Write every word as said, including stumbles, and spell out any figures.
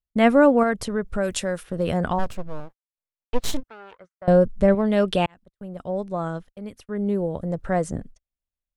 never a word to reproach her for the unalterable. It should be as though there were no gap between the old love and its renewal in the present.